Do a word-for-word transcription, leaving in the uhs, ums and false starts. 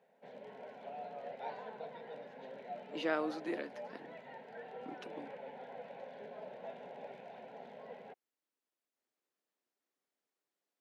Já uso direto, cara. Muito bom.